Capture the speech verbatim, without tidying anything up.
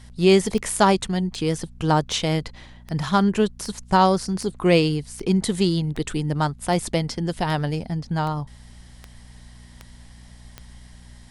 years of excitement, years of bloodshed, and hundreds of thousands of graves intervened between the months I spent in the family and now.